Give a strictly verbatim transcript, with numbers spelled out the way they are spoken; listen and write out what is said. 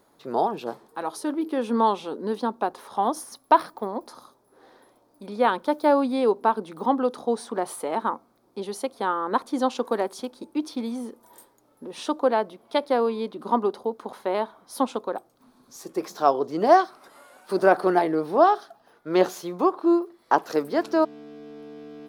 Tu manges? Alors, celui que je mange ne vient pas de France. Par contre, il y a un cacaoyer au parc du Grand Blotreau sous la Serre. Et je sais qu'il y a un artisan chocolatier qui utilise le chocolat du cacaoyer du Grand Blotreau pour faire son chocolat. C'est extraordinaire. Faudra qu'on aille le voir. Merci beaucoup. À très bientôt.